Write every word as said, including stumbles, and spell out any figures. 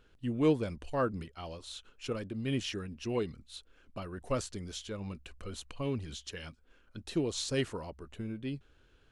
You will then pardon me, Alice, should I diminish your enjoyments by requesting this gentleman to postpone his chant until a safer opportunity.